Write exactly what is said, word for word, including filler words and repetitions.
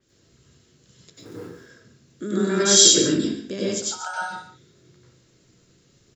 наращивание пять